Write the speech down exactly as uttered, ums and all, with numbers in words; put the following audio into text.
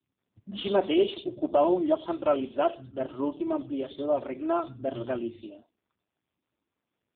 Així mateix, ocupava un lloc centralitzat vers l'última ampliació del regne vers Galícia.